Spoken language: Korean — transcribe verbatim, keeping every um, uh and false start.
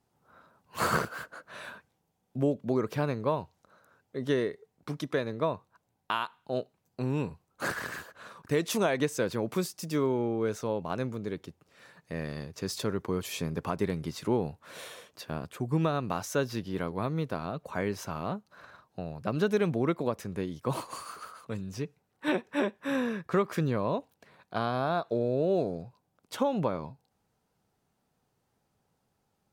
목, 목 이렇게 하는 거? 이렇게 붓기 빼는 거? 아, 어, 음. 대충 알겠어요. 지금 오픈 스튜디오에서 많은 분들이 이렇게, 예, 제스처를 보여주시는데, 바디랭귀지로. 자, 조그마한 마사지기라고 합니다. 괄사. 어, 남자들은 모를 것 같은데, 이거? 왠지? 그렇군요. 아, 오. 처음 봐요.